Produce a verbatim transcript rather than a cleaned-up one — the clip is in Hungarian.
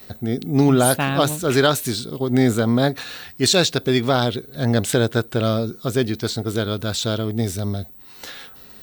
nullák, azt, azért azt is nézem meg, és este pedig vár engem szeretettel az, az együttesnek az előadására, hogy nézzem meg.